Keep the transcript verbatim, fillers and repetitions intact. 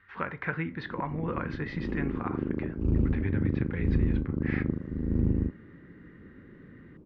fra det karibiske område, og altså i sidste ende fra Afrika. Og det vender vi tilbage til, Jesper.